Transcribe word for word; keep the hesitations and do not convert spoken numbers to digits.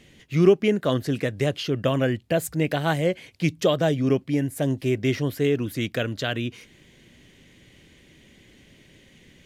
European council के अध्यक्ष Donald tusk ने कहा है कि चौदह यूरोपियन संघ के देशों से रूसी कर्मचारी